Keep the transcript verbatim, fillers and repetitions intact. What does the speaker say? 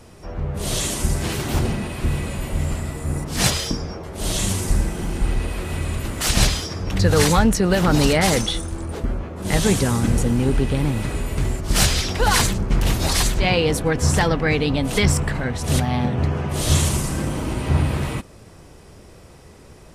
To the ones who live on the edge, every dawn is a new beginning. Each day is worth celebrating in this cursed land.